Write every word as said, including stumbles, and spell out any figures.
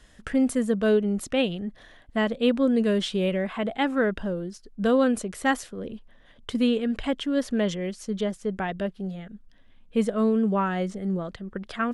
prince's abode in Spain, that able negotiator had ever opposed, though unsuccessfully, to the impetuous measures suggested by Buckingham, his own wise and well-tempered counsellor.